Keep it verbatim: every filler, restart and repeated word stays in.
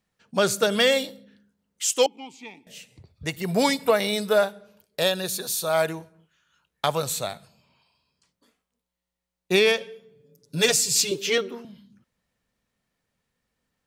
Mas também estou consciente de que muito ainda é necessário avançar. E, nesse sentido,